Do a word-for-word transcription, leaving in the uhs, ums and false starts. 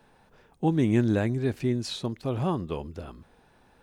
Om ingen längre finns som tar hand om dem.